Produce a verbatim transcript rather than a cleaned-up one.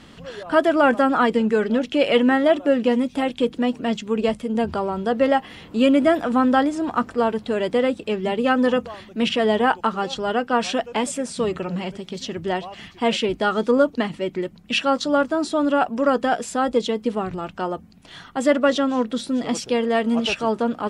Kadrlardan aydın görünür ki, ermənilər bölgəni tərk etmək məcburiyyətində qalanda belə yenidən vandalizm aktları törədərək evləri yandırıb, meşələrə, ağaclara qarşı əsl soyqırım həyata keçiriblər. Hər şey dağıdılıb, məhv edilib. İşğalçılardan sonra burada sadəcə divarlar qalıb. Azərbaycan ordusunun əskərlərinin işğaldan